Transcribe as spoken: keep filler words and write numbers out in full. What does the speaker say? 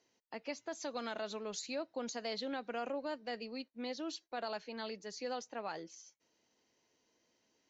Aquesta segona resolució concedeix una pròrroga de díhuit mesos per a la finalització dels treballs.